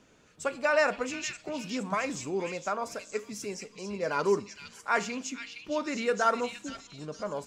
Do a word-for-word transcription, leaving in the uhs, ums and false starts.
Só que, galera, pra gente conseguir mais ouro, aumentar nossa eficiência em minerar ouro, a gente poderia dar uma fortuna pra nós.